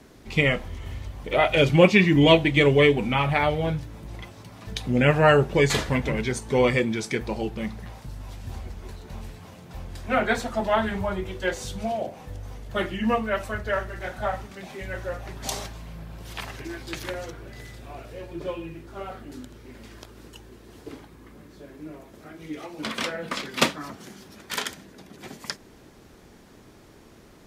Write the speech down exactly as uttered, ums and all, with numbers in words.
Can't, as much as you love to get away with not having one, whenever I replace a printer, I just go ahead and just get the whole thing. No, that's because I didn't want to get that small. But do you remember that printer I got that copy machine I got before? It was only the copy machine. I said, no, I need, I want faster than copy.